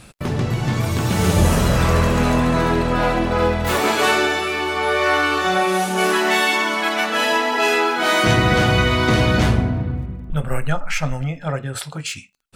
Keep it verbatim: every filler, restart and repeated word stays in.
Доброго дня, шановні радіослухачі!